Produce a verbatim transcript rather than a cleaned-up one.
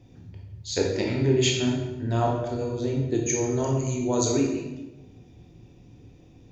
said the Englishman, now closing the journal he was reading.